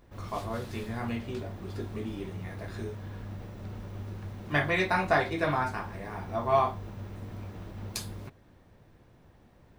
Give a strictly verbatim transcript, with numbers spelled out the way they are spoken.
ขอโทษจริงๆที่ทำให้พี่แบบรู้สึกไม่ดีอะไรเงี้ยแต่คือแม็กไม่ได้ตั้งใจที่จะมาสายอะแล้วก็